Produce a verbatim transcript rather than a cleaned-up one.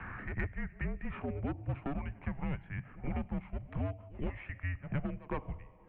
এটির তিনটি সম্ভাব্য স্মরণিক্ষেপ রয়েছে, মূলত শুদ্ধ, কৈশিকী এবং কাকলি।